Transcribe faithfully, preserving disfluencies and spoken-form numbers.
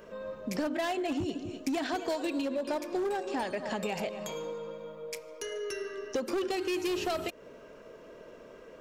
घबराए नहीं, यहाँ कोविड नियमों का पूरा ख्याल रखा गया है, तो खुलकर कीजिए शॉपिंग।